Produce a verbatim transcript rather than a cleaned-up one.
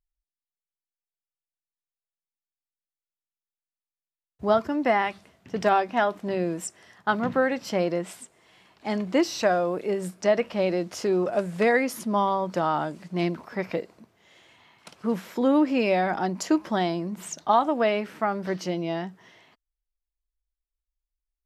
Welcome back to Dog Health News. I'm Roberta Chadas, and this show is dedicated to a very small dog named Cricket, who flew here on two planes all the way from Virginia